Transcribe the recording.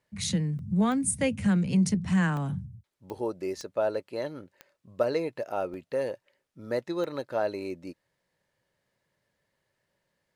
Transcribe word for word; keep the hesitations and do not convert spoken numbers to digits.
once they come into power. බොහෝ දේශපාලකයන් බලයට ආ විට මැතිවරණ කාලයේදී